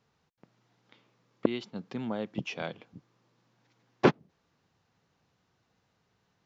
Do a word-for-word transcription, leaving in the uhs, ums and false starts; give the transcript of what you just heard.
песня ты моя печаль